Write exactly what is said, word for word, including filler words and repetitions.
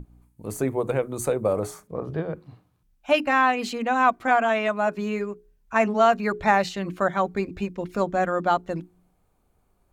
Let's see what they have to say about us. Let's do it. Hey guys, you know how proud I am of you. I love your passion for helping people feel better about them.